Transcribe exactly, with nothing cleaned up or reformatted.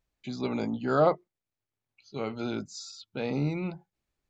She's living in Europe. So I visited Spain,